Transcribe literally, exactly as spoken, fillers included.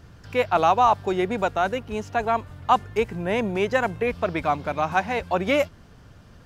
के अलावा आपको ये भी बता दें कि इंस्टाग्राम अब एक नए मेजर अपडेट पर भी काम कर रहा है और ये